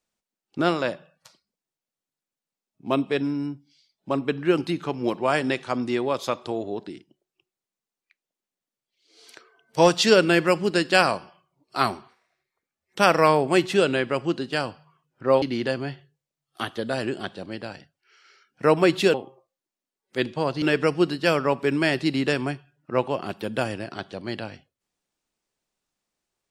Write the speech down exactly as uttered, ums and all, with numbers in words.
นั่นแหละมันเป็นมันเป็นเรื่องที่ขมวดไว้ในคำเดียวว่าสัทโธโหติพอเชื่อในพระพุทธเจ้าอ้าวถ้าเราไม่เชื่อในพระพุทธเจ้าเราดีได้ไหมอาจจะได้หรืออาจจะไม่ได้เราไม่เชื่อเป็นพ่อที่ในพระพุทธเจ้าเราเป็นแม่ที่ดีได้ไหมเราก็อาจจะได้และอาจจะไม่ได้